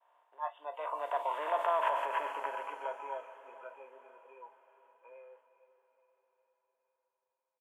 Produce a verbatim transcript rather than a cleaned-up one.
να συμμετέχουν τα ποδήλατα, προσθεθεί στην κεντρική πλατεία, στην πλατεία Γιώργου Δημητρίου.